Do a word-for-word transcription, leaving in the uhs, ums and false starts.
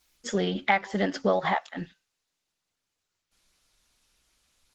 accidents will happen.